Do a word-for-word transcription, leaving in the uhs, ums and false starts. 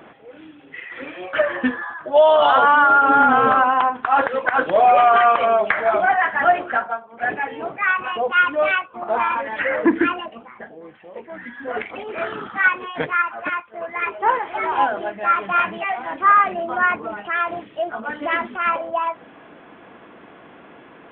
와! 와!